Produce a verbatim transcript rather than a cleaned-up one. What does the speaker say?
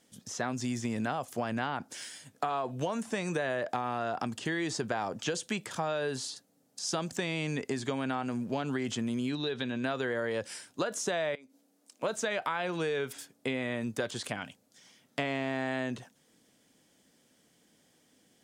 Sounds easy enough. Why not? Uh, one thing that uh, I'm curious about, just because something is going on in one region and you live in another area, let's say, let's say I live in Dutchess County and